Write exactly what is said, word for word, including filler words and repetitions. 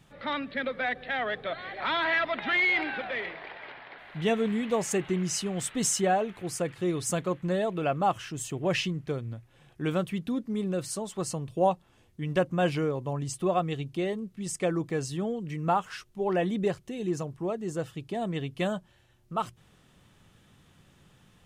Content of their character. I have a dream today. Bienvenue dans cette émission spéciale consacrée au cinquantenaire de la marche sur Washington. Le vingt-huit août mille neuf cent soixante-trois, une date majeure dans l'histoire américaine puisqu'à l'occasion d'une marche pour la liberté et les emplois des Africains américains, Martin